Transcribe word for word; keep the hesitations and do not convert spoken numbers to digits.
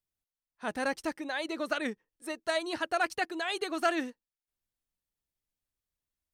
働きたくないでござる。絶対に働きたくないでござる。